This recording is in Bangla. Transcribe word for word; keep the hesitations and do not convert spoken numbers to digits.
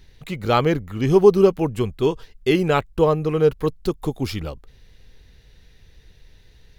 এমনকি গ্রামের গৃহবধূরা পর্যন্ত এই নাট্য আন্দোলনের প্রত্যক্ষ কুশীলব।